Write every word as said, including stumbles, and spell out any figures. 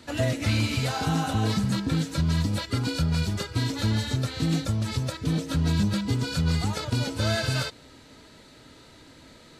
Alegría.